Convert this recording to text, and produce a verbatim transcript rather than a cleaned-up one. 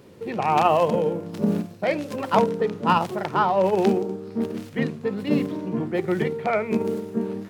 Die Maus senden aus dem Vaterhaus, willst den Liebsten du beglücken,